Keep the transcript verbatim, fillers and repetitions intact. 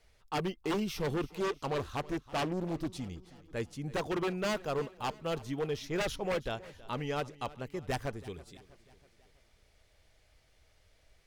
আমি এই শহরকে আমার হাতের তালুর মতো চিনি, তাই চিন্তা করবেন না, কারণ আপনার জীবনের সেরা সময়টা আমি আজ আপনাকে দেখাতে চলেছি।